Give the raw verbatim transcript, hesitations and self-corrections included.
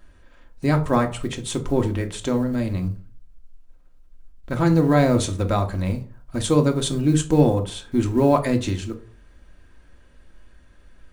the uprights which had supported it still remaining. Behind the rails of the balcony I saw there were some loose boards whose raw edges looked